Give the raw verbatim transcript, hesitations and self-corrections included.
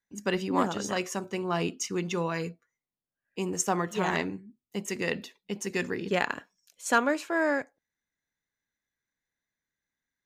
But if you want no, just no. like something light to enjoy in the summertime, yeah. it's a good it's a good read. Yeah. Summer's for